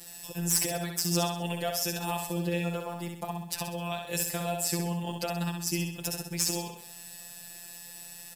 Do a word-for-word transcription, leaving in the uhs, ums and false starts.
in Scareback zusammen und dann gab es den A-Full Day und da waren die Bump Tower Eskalationen und dann haben sie, und das hat mich so